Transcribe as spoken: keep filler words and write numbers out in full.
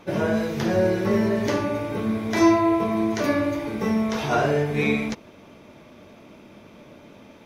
honey.